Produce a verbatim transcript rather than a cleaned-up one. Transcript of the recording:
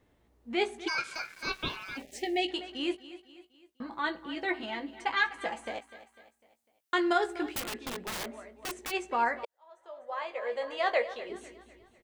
This keeps to make it easy on either hand to access it. On most computer keyboards, the spacebar is also wider than the other keys.